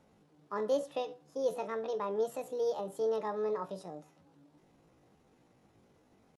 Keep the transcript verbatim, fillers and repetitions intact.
On this trip, he is accompanied by Missus Lee and senior government officials.